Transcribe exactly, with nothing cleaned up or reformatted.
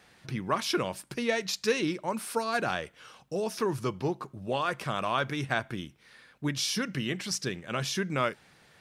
Russianoff, P H D, on Friday. Author of the book, Why Can't I Be Happy? Which should be interesting. And I should note,